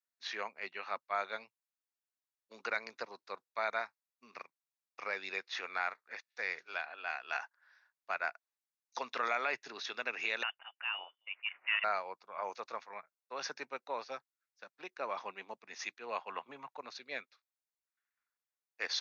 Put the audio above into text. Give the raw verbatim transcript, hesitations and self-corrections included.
ellos apagan un gran interruptor para redireccionar este la la la para controlar la distribución de energía a otro a otros transformadores. Todo ese tipo de cosas se aplica bajo el mismo principio, bajo los mismos conocimientos. Eso